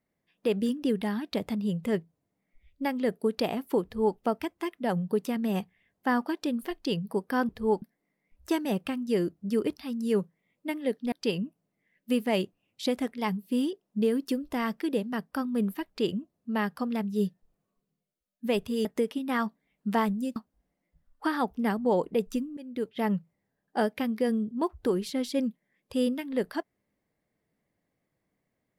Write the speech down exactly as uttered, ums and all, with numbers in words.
để biến điều đó trở thành hiện thực. Năng lực của trẻ phụ thuộc vào cách tác động của cha mẹ vào quá trình phát triển của con thuộc. Cha mẹ can dự dù ít hay nhiều, năng lực phát triển. Vì vậy, sẽ thật lãng phí nếu chúng ta cứ để mặc con mình phát triển mà không làm gì. Vậy thì từ khi nào và như nào? Khoa học não bộ đã chứng minh được rằng ở càng gần mốc tuổi sơ sinh thì năng lực hấp